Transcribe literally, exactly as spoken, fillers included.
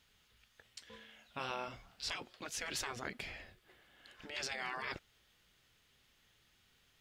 Uh, so let's see what it sounds like. I'm using our